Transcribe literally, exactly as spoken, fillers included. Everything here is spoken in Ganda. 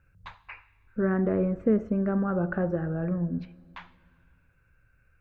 Rwanda y'ensi esingamu abakazi abalungi.